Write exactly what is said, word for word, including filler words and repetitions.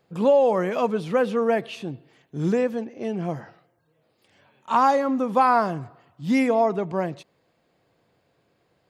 glory of His resurrection living in her. I am the vine, ye are the branches.